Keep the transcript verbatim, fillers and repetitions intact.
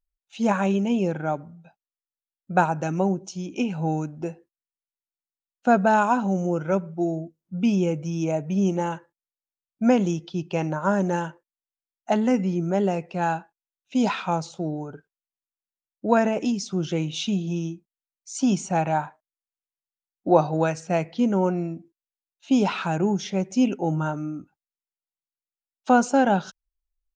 في عيني الرب بعد موت إيهود، فباعهم الرب بيد يابين ملك كنعان الذي ملك في حاصور، ورئيس جيشه سيسرا، وهو ساكن في حروشة الأمم. فصرخ